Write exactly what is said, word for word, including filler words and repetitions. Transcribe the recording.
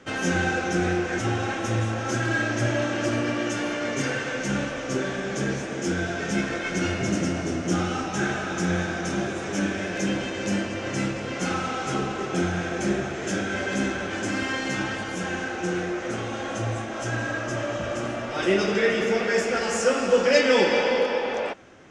Arena do Grêmio informa a escalação do Grêmio.